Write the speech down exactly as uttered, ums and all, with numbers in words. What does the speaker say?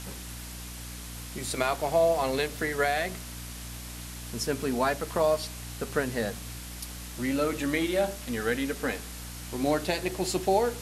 Use some alcohol on a lint-free rag and simply wipe across the print head. Reload your media and you're ready to print. For more technical support,